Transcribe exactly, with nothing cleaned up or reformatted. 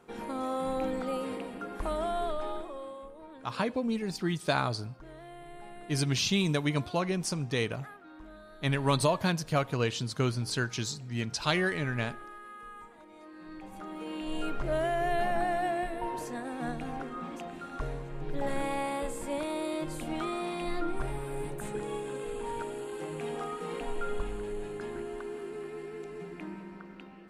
Holy, holy. A Hypometer three thousand is a machine that we can plug in some data, and it runs all kinds of calculations, goes and searches the entire internet.